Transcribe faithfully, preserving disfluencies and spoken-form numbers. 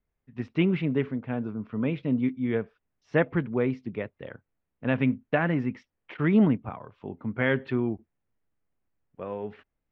distinguishing different kinds of information, and you, you have separate ways to get there. And I think that is extremely powerful compared to, well,